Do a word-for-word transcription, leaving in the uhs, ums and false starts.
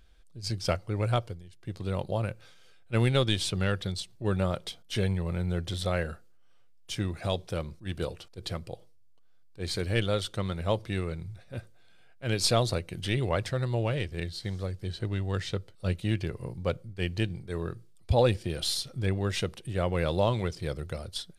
It's exactly what happened. These people didn't want it. And we know these Samaritans were not genuine in their desire to help them rebuild the temple. They said, hey, let us come and help you. And and it sounds like, gee, why turn them away? They seems like they said, we worship like you do. But they didn't. They were polytheists. They worshipped Yahweh along with the other gods.